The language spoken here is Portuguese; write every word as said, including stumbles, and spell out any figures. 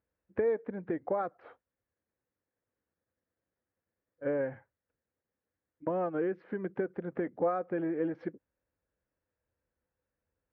T trinta e quatro? É. Mano, esse filme T trinta e quatro, ele, ele se